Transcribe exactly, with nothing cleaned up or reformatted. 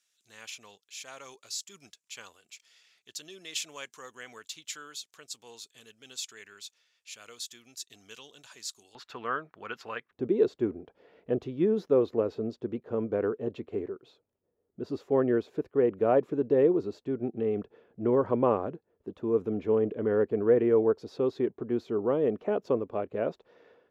National Shadow a Student Challenge. It's a new nationwide program where teachers, principals, and administrators shadow students in middle and high schools to learn what it's like to be a student and to use those lessons to become better educators. Missus Fournier's fifth grade guide for the day was a student named Noor Hamad. The two of them joined American Radio Works associate producer Ryan Katz on the podcast